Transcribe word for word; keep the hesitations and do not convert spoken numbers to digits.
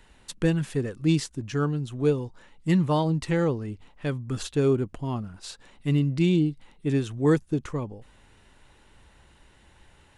benefit at least the Germans will involuntarily have bestowed upon us, and indeed it is worth the trouble.